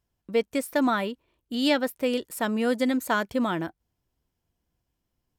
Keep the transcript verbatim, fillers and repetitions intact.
വ്യത്യസ്തമായി, ഈ അവസ്ഥയിൽ സംയോജനം സാധ്യമാണ്.